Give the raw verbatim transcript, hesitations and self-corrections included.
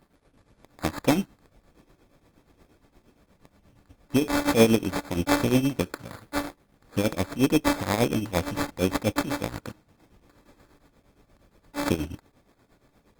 Okay. Jetzt zähle ich von zehn rückwärts. Werde auf jede Zahl in Rechenfeld dazu sagen. zehn,